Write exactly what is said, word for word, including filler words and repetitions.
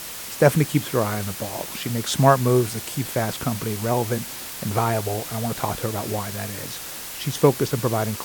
Stephanie keeps her eye on the ball. She makes smart moves that keep Fast Company relevant and viable, and I want to talk to her about why that is. She's focused on providing